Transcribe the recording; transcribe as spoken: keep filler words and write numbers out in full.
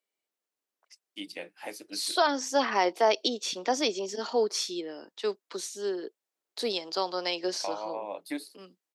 期间还是不是？算是还在疫情，但是已经是后期了，就不是最严重的那个时候。哦，就是、嗯、